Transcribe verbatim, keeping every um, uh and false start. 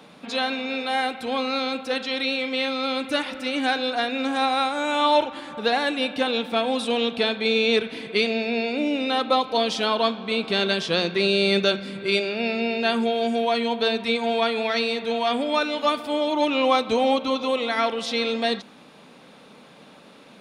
جنات تجري من تحتها الأنهار ذلك الفوز الكبير إن بطش ربك لشديد إنه هو يبدئ ويعيد وهو الغفور الودود ذو العرش المجيد.